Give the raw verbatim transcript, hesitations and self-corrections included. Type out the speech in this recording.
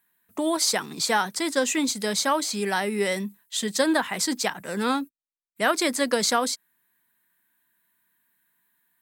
多想一下这则讯息的消息来源是真的还是假的呢？了解这个消息